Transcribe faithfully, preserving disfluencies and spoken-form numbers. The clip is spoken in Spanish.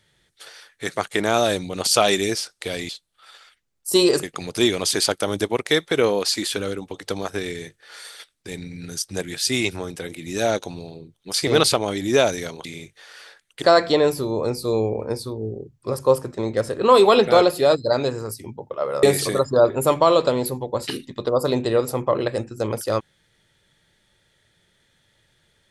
Es más que nada en Buenos Aires, que hay, Sí, es- que como te digo, no sé exactamente por qué, pero sí suele haber un poquito más de, de n- nerviosismo, intranquilidad, como, como sí, sí. menos amabilidad, digamos. Y que- Cada quien en su, en su, en su, las cosas que tienen que hacer. No, igual en todas claro, las ciudades grandes es así un poco, la verdad. sí, Es otra sí. ciudad. En San Pablo también es un poco así. Tipo, te vas al interior de San Pablo y la gente es demasiado.